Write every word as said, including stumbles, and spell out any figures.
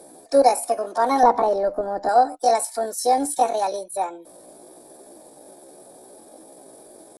estructures que componen l'aparell locomotor i les funcions que realitzen.